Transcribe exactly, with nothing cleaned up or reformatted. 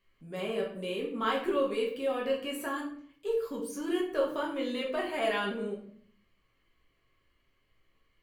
میں اپنے micro view کے آرڈر کے ساتھ ایک خوبصورت تحفہ ملنے پر حیران ہوں۔